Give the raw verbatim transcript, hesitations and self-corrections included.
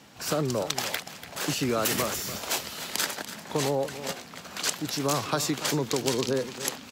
くさんの石があります。この一番端っこのところで